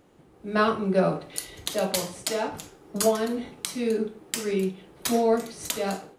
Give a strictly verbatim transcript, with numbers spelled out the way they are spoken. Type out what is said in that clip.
Mountain goat. Double step. One, two, three, four, step.